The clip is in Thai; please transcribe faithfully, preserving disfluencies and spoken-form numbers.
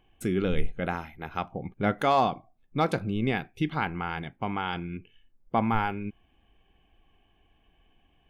ซื้อเลยก็ได้นะครับผมแล้วก็นอกจากนี้เนี่ยที่ผ่านมาเนี่ยประมาณประมาณ